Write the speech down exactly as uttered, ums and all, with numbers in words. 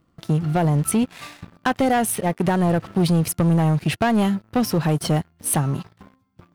w Walencji. A teraz, jak dany rok później wspominają Hiszpanie, posłuchajcie sami.